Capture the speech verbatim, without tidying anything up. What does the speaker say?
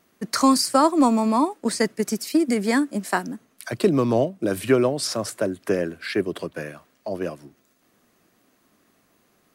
se transforme au moment où cette petite fille devient une femme. À quel moment la violence s'installe-t-elle chez votre père, envers vous ?